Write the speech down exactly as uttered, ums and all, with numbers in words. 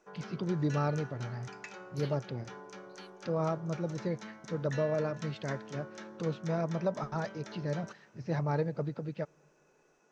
किसी को भी बीमार नहीं पड़ना है, ये बात तो है। तो आप मतलब जैसे जो डब्बा वाला आपने स्टार्ट किया, तो उसमें आप मतलब हाँ एक चीज है ना, जैसे हमारे में कभी कभी क्या